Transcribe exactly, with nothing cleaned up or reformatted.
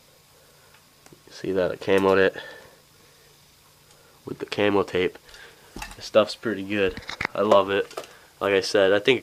See that I camoed it with the camo tape. The stuff's pretty good. I love it. Like I said, I think